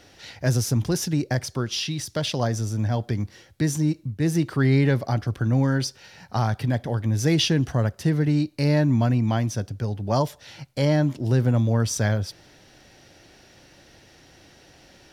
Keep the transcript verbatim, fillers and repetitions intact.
As a simplicity expert, she specializes in helping busy, busy creative entrepreneurs uh, connect organization, productivity, and money mindset to build wealth and live in a more satisfying